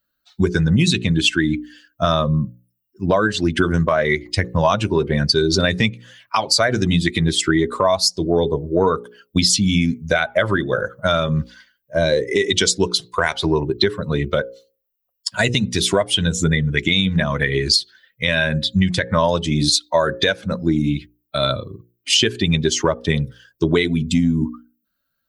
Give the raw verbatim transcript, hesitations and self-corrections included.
within the music industry, um, largely driven by technological advances. And I think outside of the music industry, across the world of work, we see that everywhere. Um, uh, it, it just looks perhaps a little bit differently, but I think disruption is the name of the game nowadays, and new technologies are definitely uh, shifting and disrupting the way we do